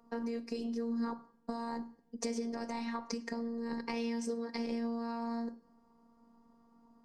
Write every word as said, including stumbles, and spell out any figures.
điều kiện du học uh, cho trình độ đại học thì cần uh, ai eo, ai eo uh,